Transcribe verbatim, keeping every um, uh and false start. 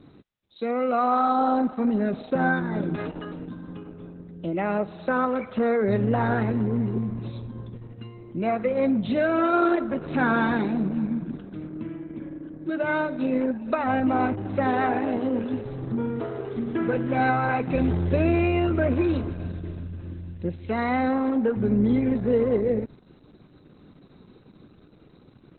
So long from your side in our solitary lives, never enjoyed the time without you by my side. But now I can feel the heat, the sound of the music.